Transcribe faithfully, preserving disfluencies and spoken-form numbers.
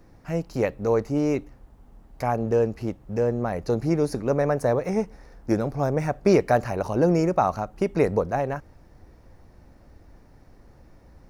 ให้เกียรติโดยที่การเดินผิดเดินใหม่จนพี่รู้สึกเริ่มไม่มั่นใจว่าเอ๊ะหรือน้องพลอยไม่แฮปปี้กับการถ่ายละครเรื่องนี้หรือเปล่าครับพี่เปลี่ยนบทได้นะ